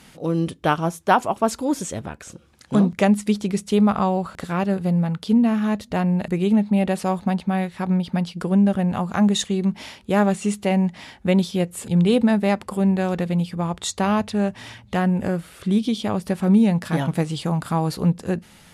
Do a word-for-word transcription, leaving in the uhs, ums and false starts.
Und daraus darf auch was Großes erwachsen. Und ganz wichtiges Thema auch, gerade wenn man Kinder hat, dann begegnet mir das auch. Manchmal haben mich manche Gründerinnen auch angeschrieben, ja, was ist denn, wenn ich jetzt im Nebenerwerb gründe oder wenn ich überhaupt starte, dann äh, fliege ich ja aus der Familienkrankenversicherung ja. raus. Und äh,